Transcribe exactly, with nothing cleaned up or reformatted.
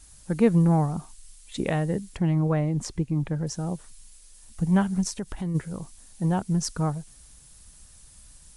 Forgive Nora," she added, turning away and speaking to herself, "but not Mister Pendril, and not Miss Garth."